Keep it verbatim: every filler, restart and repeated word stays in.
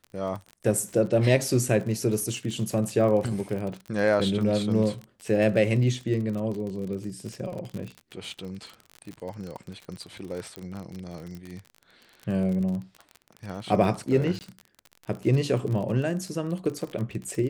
Ja. Das, da, da merkst du es halt nicht so, dass das Spiel schon zwanzig Jahre auf dem Buckel hat. Ja, ja, Wenn stimmt, du dann stimmt. Nur, ist ja bei Handyspielen genauso, so, da siehst du es ja auch nicht. Das stimmt. Die brauchen ja auch nicht ganz so viel Leistung, ne, um da irgendwie... Ja, genau. Ja, Aber habt ihr geil. nicht, habt ihr nicht auch immer online zusammen noch gezockt am P C?